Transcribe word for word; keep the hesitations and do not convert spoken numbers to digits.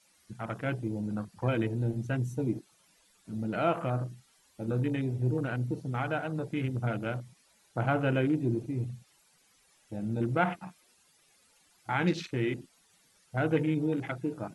من حركاته ومن أقواله أنه إنسان سوي. أما الآخر الذين يظهرون أنفسهم على أن فيهم هذا، فهذا لا يوجد فيه، لأن البحث عن الشيء هذه هي الحقيقة.